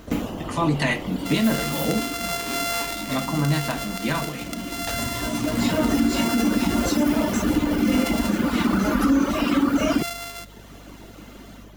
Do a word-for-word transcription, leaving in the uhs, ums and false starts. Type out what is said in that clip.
De kwaliteiten binne er wol, maar komme net uit met jou in.